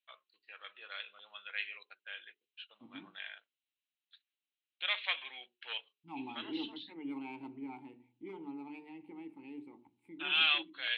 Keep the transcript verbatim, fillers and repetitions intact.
Infatti ti arrabbierai, ma io manderei via Locatelli, perché secondo uh-huh. me non è... Però fa gruppo. No, ma, ma io so perché se... mi dovrei arrabbiare? Io non l'avrei neanche mai preso. Figurati ah, ok.